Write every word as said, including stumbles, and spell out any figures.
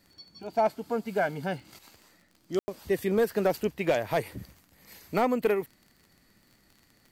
Și o să astupăm tigaia, Mihai. Eu te filmez când astup tigaia, hai. N-am întrerupt.